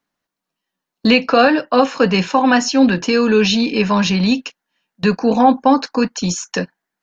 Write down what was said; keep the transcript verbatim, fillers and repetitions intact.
L'école offre des formations de théologie évangélique de courant pentecôtiste.